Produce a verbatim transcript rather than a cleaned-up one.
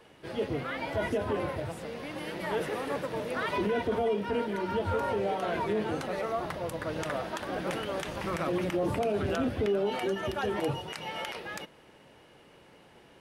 Siete, casi a fiesta. Le ha tocado el premio el día siete a Diego. El Gonzalo del Ministro,